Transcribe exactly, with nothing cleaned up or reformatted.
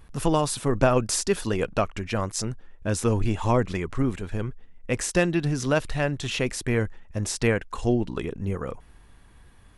The philosopher bowed stiffly at Doctor Johnson, as though he hardly approved of him, extended his left hand to Shakespeare, and stared coldly at Nero.